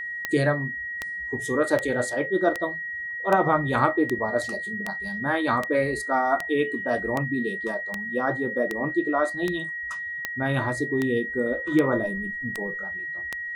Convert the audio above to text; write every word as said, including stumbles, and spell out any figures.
चेहरा, खूबसूरत सा चेहरा साइड पे करता हूँ और अब हम यहाँ पे दोबारा सिलेक्शन बनाते हैं। मैं यहाँ पे इसका एक बैकग्राउंड भी लेके आता हूँ। आज ये बैकग्राउंड की क्लास नहीं है, मैं यहाँ से कोई एक ये वाला इमेज इंपोर्ट कर लेता हूँ।